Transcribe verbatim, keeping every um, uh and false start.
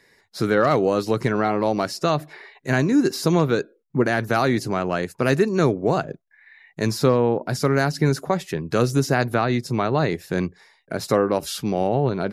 So there I was looking around at all my stuff, and I knew that some of it would add value to my life, but I didn't know what. And so I started asking this question, does this add value to my life? And I started off small, and I